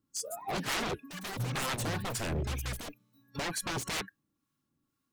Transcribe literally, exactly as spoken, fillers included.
So I got it. Talk Talkspace Tech.